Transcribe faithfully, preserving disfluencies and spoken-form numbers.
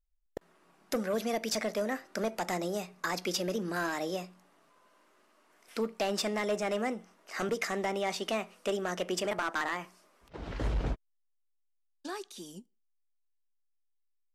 तुम रोज मेरा पीछा करते हो ना, तुम्हें पता नहीं है आज पीछे मेरी माँ आ रही है। तू टेंशन ना ले जाने मन, हम भी खानदानी आशिक हैं, तेरी माँ के पीछे मेरा बाप आ रहा है। Likey